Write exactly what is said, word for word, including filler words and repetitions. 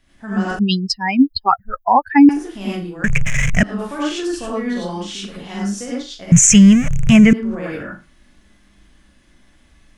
Her mother, meantime, taught her all kinds of handiwork, and before she was twelve years old, she could hem, stitch, and seam, and embroider.